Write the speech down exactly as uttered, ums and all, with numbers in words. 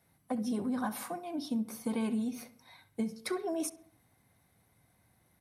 ad d-yawi ɣef unamek n tetrarit d tulmis.